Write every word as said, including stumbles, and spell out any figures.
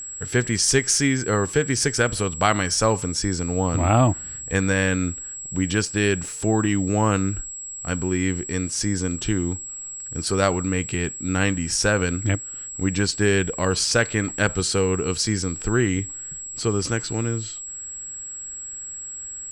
or fifty-six seasons or fifty-six episodes by myself in season one. Wow. And then we just did forty-one, I believe, in season two. And so that would make it ninety-seven. Yep. We just did our second episode of season three. So this next one is